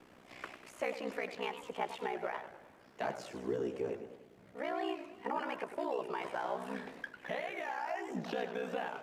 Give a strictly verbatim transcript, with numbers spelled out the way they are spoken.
Searching for a chance to catch my breath. That's really good. Really? I don't want to make a fool of myself. Hey guys, check this out.